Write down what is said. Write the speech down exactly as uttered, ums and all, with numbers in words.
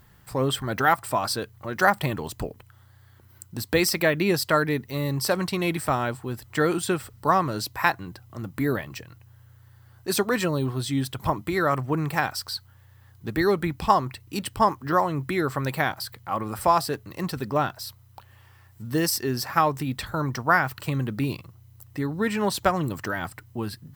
flows from a draft faucet when a draft handle is pulled. This basic idea started in seventeen eighty-five with Joseph Bramah's patent on the beer engine. This originally was used to pump beer out of wooden casks. The beer would be pumped, each pump drawing beer from the cask, out of the faucet and into the glass. This is how the term draft came into being. The original spelling of draft was